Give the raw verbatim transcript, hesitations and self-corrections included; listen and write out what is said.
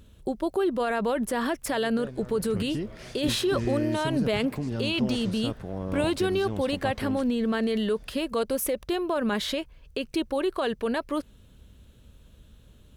উপকূল বরাবর জাহাজ চালানোর উপযোগী এশীয় উন্নয়ন ব্যাংক এ ডি বি প্রয়োজনীয় পরিকাঠামো নির্মাণের লক্ষ্যে গত সেপ্টেম্বর মাসে একটি পরিকল্পনা